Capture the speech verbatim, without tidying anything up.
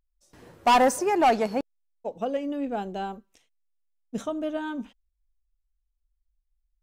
بررسی لایحه. خب حالا اینو میبندم، میخوام برم